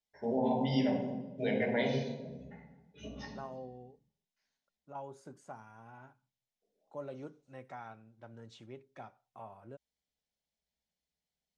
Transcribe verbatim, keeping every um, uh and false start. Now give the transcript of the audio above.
โอ้ฮอบบี้แบบเหมือนกันไหมเราเราศึกษากลยุทธ์ในการดำเนินชีวิตกับเอ่อเรื่อง